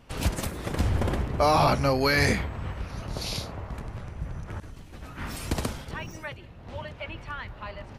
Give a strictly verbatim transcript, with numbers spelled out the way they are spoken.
Oh, no way. Titan ready. Call it any time, pilot.